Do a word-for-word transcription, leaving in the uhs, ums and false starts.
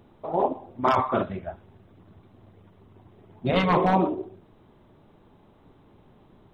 तो माफ कर देगा। यही मफहूम